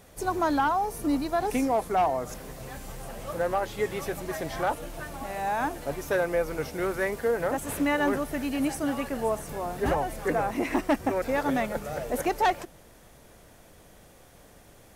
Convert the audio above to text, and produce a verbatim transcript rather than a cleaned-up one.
Nochmal Laos? Nee, wie war das? King of Laos. Und dann mache ich hier, die ist jetzt ein bisschen schlapp. Ja. Das ist ja dann mehr so eine Schnürsenkel. Ne? Das ist mehr dann so für die, die nicht so eine dicke Wurst wollen. Genau. Ne? Ist klar. Genau. Ja. Faire Menge. Es gibt halt